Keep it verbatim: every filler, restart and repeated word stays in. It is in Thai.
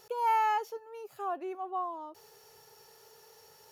แกฉันมีข่าวดีมาบอก